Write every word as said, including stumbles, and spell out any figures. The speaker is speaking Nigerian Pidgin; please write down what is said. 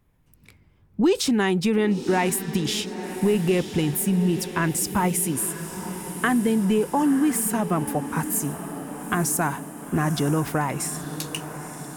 Which Nigerian rice dish wey get plenty meat and spices and then they always serve am for party? Answer na jollof rice.